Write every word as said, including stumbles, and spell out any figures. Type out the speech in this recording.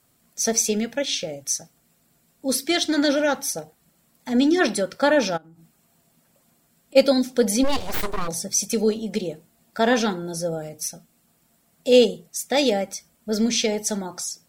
Со всеми прощается. Успешно нажраться, а меня ждет Каражан. Это он в подземелье собрался в сетевой игре. Каражан называется. «Эй, стоять!» — возмущается Макс.